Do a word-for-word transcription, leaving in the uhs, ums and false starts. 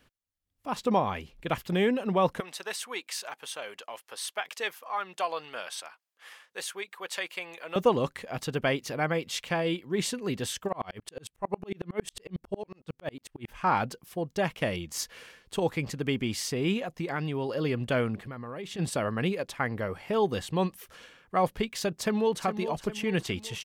Faster Mai. Good afternoon and welcome to this week's episode of Perspective. I'm Dolan Mercer. This week we're taking another look at a debate an M H K recently described as probably the most important debate we've had for decades. Talking to the B B C at the annual Iliam Doan commemoration ceremony at Tango Hill this month, Ralph Peake said Tynwald had the opportunity to